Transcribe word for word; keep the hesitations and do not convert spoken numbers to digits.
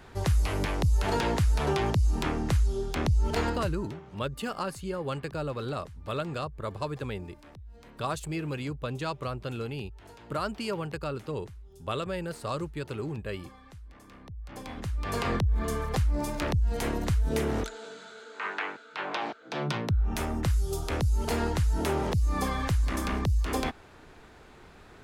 వంటకాలు మధ్య ఆసియా వంటకాల వల్ల బలంగా ప్రభావితమైంది, కాశ్మీర్ మరియు పంజాబ్ ప్రాంతంలోని ప్రాంతీయ వంటకాలతో బలమైన సారూప్యతలు ఉంటాయి.